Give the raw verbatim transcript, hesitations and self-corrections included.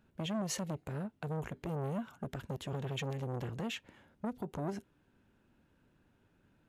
Mais je ne le savais pas avant que le P N R, le Parc naturel régional des Monts d'Ardèche, me propose